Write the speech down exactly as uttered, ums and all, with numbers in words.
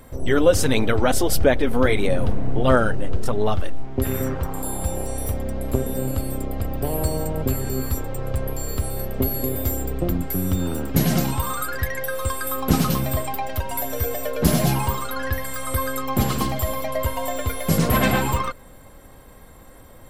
You're listening to WrestleSpective Radio. Learn to love it.